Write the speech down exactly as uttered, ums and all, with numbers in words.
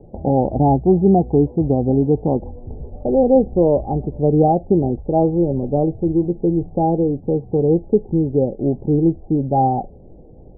o razlozima koji su doveli do toga. Kada je reč o antikvarijatima, istražujemo da li su ljubitelji stare i često retke knjige u prilici da